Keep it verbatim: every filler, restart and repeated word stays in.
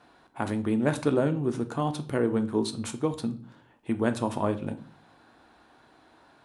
Having been left alone with the cart of periwinkles and forgotten, he went off idling.